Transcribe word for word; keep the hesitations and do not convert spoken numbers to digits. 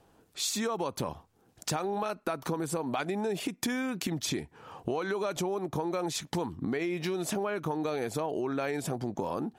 씨어버터, 장맛닷컴에서 맛있는 히트 김치, 원료가 좋은 건강식품 메이준 생활건강에서 온라인 상품권,